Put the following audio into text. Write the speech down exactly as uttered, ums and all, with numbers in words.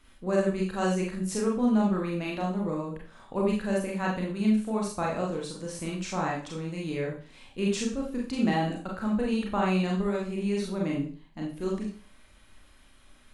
whether because a considerable number remained on the road, or because they had been reinforced by others of the same tribe during the year, a troop of fifty men, accompanied by a number of hideous women and filthy